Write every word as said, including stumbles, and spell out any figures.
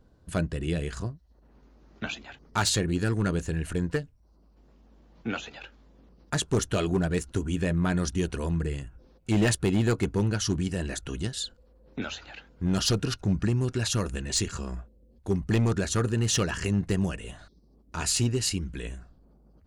¿Infantería, hijo? No, señor. ¿Has servido alguna vez en el frente? No, señor. ¿Has puesto alguna vez tu vida en manos de otro hombre y le has pedido que ponga su vida en las tuyas? No, señor. Nosotros cumplimos las órdenes, hijo. Cumplimos las órdenes o la gente muere. Así de simple.